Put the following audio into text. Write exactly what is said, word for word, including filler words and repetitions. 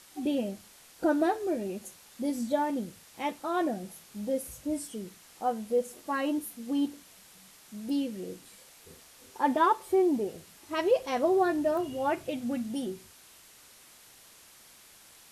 Day commemorates this journey and honors this history of this fine, sweet beverage. Adoption Day. Have you ever wondered what it would be?